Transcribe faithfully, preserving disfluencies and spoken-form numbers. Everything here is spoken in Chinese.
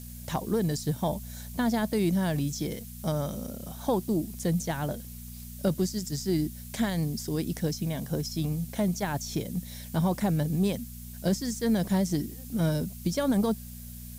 讨论的时候，大家对于它的理解呃厚度增加了，而不是只是看所谓一颗星两颗星，看价钱，然后看门面，而是真的开始呃比较能够